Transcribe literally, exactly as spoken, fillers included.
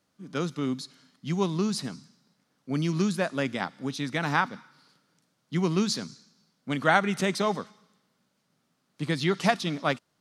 those boobs, you will lose him. When you lose that leg gap, which is going to happen, you will lose him when gravity takes over. Because you're catching, like,